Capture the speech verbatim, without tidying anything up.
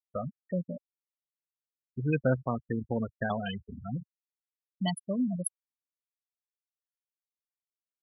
Sånn. Okay. This is the first time I've seen Paula scour anything, right? That's cool.